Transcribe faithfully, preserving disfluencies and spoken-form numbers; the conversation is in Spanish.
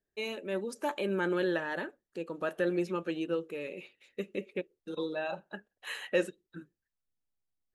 Eh, me gusta Emmanuel Lara, que comparte el mismo apellido que que Lara. Es,